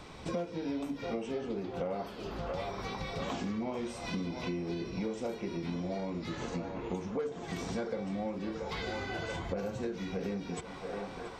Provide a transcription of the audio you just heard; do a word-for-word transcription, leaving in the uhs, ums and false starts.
Es parte de un proceso de trabajo. No es que yo saque del molde, por supuesto que se sacan moldes para hacer diferentes.